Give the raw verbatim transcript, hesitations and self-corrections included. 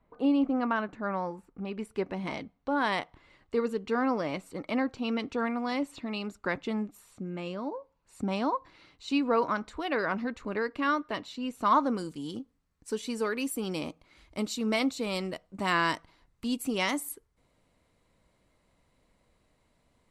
anything about Eternals, maybe skip ahead. But there was a journalist, an entertainment journalist. Her name's Gretchen Smale. Smale. She wrote on Twitter, on her Twitter account, that she saw the movie. So she's already seen it. And she mentioned that B T S